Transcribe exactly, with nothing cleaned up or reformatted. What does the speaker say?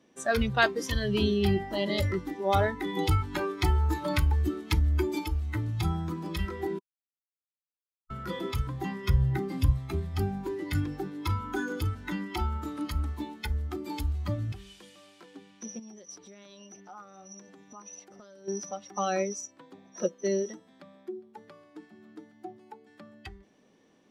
seventy-five percent of the planet is water. You can use it to drink, um, wash clothes, wash cars, cook food.